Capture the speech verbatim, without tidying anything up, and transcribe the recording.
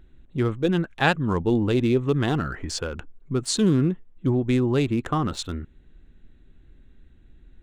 "You have been an admirable lady of the manor," he said, "but soon you will be Lady Coniston."